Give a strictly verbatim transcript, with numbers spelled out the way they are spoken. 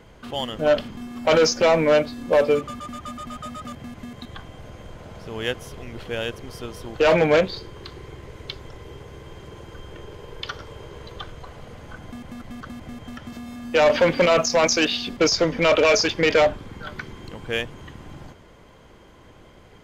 Vorne. Ja, alles klar, Moment, warte. So, jetzt ungefähr, jetzt müsste es so... Ja, Moment. Ja, fünfhundertzwanzig bis fünfhundertdreißig Meter. Okay.